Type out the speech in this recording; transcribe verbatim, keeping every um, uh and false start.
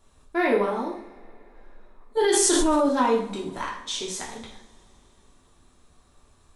Very well. Let us suppose I do that, she said.